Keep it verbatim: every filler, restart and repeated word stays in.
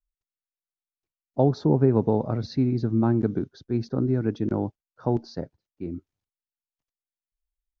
Also available are a series of manga books based on the original "Culdcept" game.